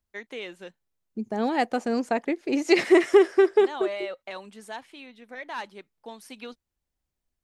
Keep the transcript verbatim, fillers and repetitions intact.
certeza. Então, é, tá sendo um sacrifício. Não, é, é um desafio de verdade. Conseguiu